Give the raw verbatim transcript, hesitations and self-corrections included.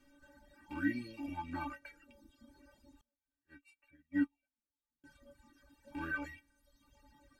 Real or not, it's to you. Really?